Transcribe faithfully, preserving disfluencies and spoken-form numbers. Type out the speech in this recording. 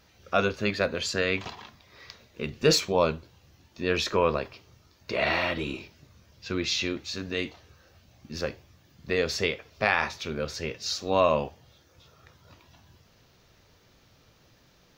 other things that they're saying. In this one, they're just going like, "Daddy." So he shoots, and they, he's like, they'll say it fast or they'll say it slow.